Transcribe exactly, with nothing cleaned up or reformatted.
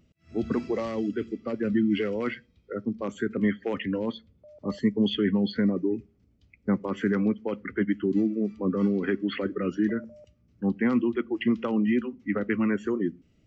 Vou procurar o deputado e amigo George, é um parceiro também forte nosso, assim como seu irmão, o senador. Tem uma parceria muito forte para o prefeito Vitor Hugo, mandando um recurso lá de Brasília. Não tenha dúvida que o time está unido e vai permanecer unido.